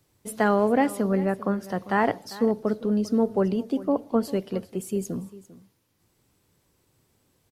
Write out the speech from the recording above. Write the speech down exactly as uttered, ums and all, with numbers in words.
En esta obra se vuelve a constatar su oportunismo político o su eclecticismo.